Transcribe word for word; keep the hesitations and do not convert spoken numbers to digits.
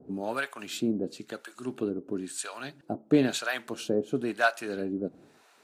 muovere con i sindaci, capigruppo dell'opposizione, appena sarà in possesso dei dati della rilevazione.